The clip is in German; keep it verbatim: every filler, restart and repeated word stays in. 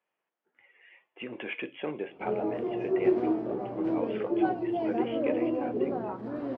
Die Unterstützung des Parlaments für deren Verbot und Ausrottung ist völlig gerechtfertigt.